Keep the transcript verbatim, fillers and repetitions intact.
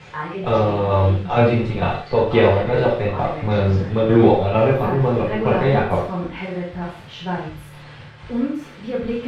เออเอาจริงๆอ่ะโตเกียวมันก็จะเป็นแบบเมืองเมืองหลวงแล้วด้วยความที่เมืองหลวงทุกคนก็อยากแบบ